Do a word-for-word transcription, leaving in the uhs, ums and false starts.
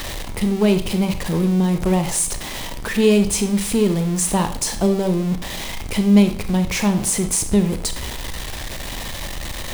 can wake an echo in my breast, creating feelings that alone can make my tranced spirit